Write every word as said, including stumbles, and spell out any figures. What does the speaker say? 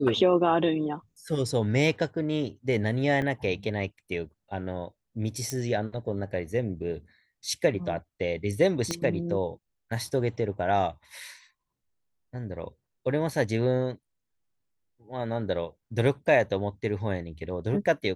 目標があるんや。そうそう、明確に、で、何やらなきゃいけないっていう、あの、道筋、あの子の中で全部しっかりとあって、で、全部しっかりと成し遂げてるから、なんだろう、俺もさ、自分、まあなんだろう、努力家やと思ってる方やねんけど、努力家っていう